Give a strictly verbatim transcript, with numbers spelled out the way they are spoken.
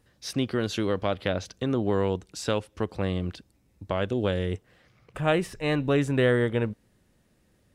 sneaker and streetwear podcast in the world, self-proclaimed, by the way. Kais and Blazendary are going to